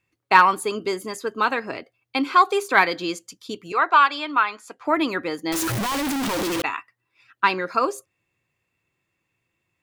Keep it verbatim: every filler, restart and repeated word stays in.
balancing business with motherhood, and healthy strategies to keep your body and mind supporting your business rather than holding it back. I'm your host,